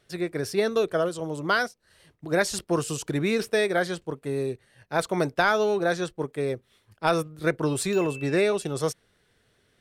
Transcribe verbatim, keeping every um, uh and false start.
sigue creciendo y cada vez somos más. Gracias por suscribirte, gracias porque has comentado, gracias porque has reproducido los videos y nos has